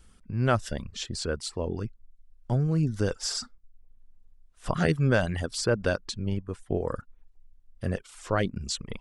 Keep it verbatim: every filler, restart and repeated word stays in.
"Nothing," she said slowly. "Only this. Five men have said that to me before, and it frightens me."